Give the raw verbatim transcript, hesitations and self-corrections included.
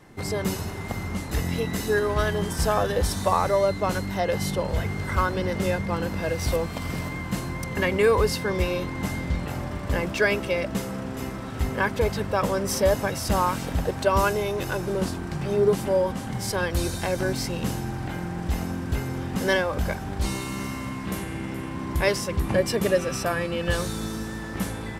And I peeked through one and saw this bottle up on a pedestal, like prominently up on a pedestal. And I knew it was for me, and I drank it. And after I took that one sip, I saw the dawning of the most beautiful sun you've ever seen. And then I woke up. I just like, I took it as a sign, you know?